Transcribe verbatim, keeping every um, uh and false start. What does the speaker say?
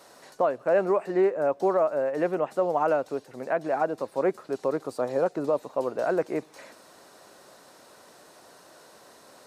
طيب خلينا نروح لكوره إحدى عشر وحسابهم على تويتر من اجل اعاده الفريق للطريق الصحيح. ركز بقى في الخبر ده، قال لك ايه؟